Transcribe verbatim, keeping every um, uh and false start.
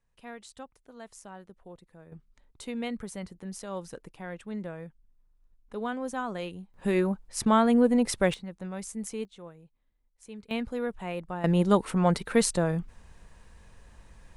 Carriage stopped at the left side of the portico. Two men presented themselves at the carriage window. The one was Ali, who, smiling with an expression of the most sincere joy, seemed amply repaid by a mere look from Monte Cristo.